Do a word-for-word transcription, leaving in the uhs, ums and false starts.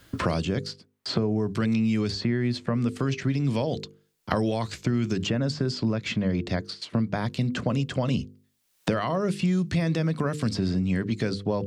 projects, so we're bringing you a series from the First Reading Vault, our walk through the Genesis lectionary texts from back in twenty twenty. There are a few pandemic references in here because, well,